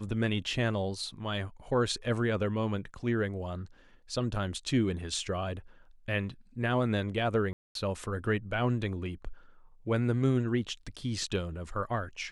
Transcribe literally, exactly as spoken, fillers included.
of the many channels, my horse every other moment clearing one, sometimes two in his stride, and now and then gathering himself for a great bounding leap, when the moon reached the keystone of her arch.